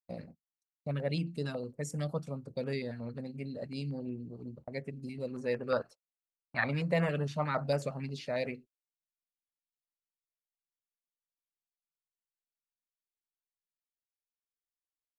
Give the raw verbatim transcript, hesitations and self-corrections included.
كان غريب كده، أو تحس إن هو فترة انتقالية يعني ما بين الجيل القديم وال- والحاجات الجديدة اللي زي دلوقتي. يعني مين تاني غير هشام عباس وحميد الشاعري؟